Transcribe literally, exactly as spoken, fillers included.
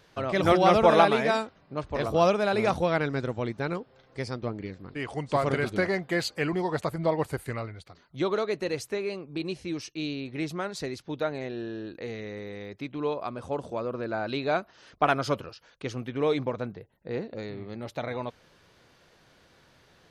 que el no, jugador no de la Lama, Liga, ¿eh? no el jugador de la Liga juega en el Metropolitano, que es Antoine Griezmann. Sí, junto a Ter Stegen, que es el único que está haciendo algo excepcional en esta liga. Yo creo que Ter Stegen, Vinicius y Griezmann se disputan el eh, título a mejor jugador de la Liga para nosotros, que es un título importante, ¿eh? Eh, no está reconocido.